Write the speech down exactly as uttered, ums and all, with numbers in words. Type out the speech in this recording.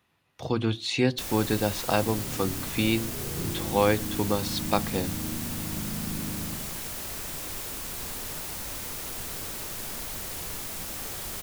Produziert wurde das Album von Queen und Roy Thomas Baker.